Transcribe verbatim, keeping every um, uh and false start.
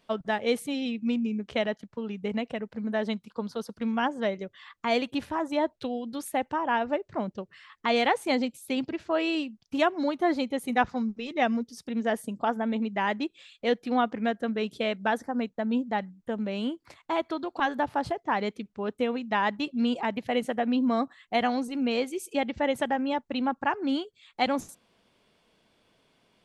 esse menino que era tipo líder, né? Que era o primo da gente, como se fosse o primo mais velho. Aí ele que fazia tudo, separava e pronto. Aí era assim, a gente sempre foi... Tinha muita gente assim da família, muitos primos assim, quase da mesma idade. Eu tinha uma prima também que é basicamente da minha idade também. É tudo quase da faixa etária. Tipo, eu tenho idade, a diferença da minha irmã era onze meses e a diferença da minha prima, para mim, eram